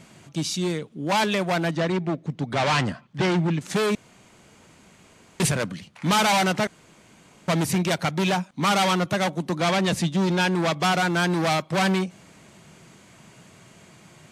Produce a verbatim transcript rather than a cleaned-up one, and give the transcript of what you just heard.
Kishie wale wanajaribu kutugawanya, they will fail miserably. Mara wanataka kwa misingi ya kabila, mara wanataka kutugawanya sijui nani wa bara nani wa pwani.